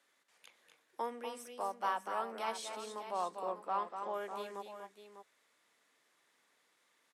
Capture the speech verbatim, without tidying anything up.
عمریست با ببران گشتیم و با گرگان خوردیم و